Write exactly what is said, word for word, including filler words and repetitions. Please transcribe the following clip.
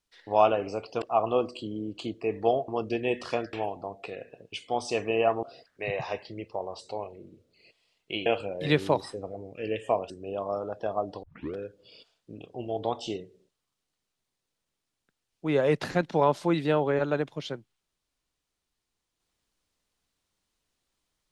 Voilà, exactement. Arnold qui, qui était bon, à un moment donné, très bon. Donc, euh, je pense qu'il y avait un moment. Mais Hakimi, pour l'instant, il, il, euh, Il est il- fort. c'est vraiment, il est fort. C'est le meilleur euh, latéral droit euh, au monde entier. Oui, et Trent, pour info, il vient au Real l'année prochaine.